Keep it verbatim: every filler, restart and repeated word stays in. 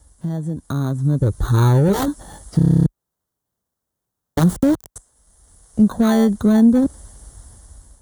Hasn't Ozma the power to answer? Inquired Grendel.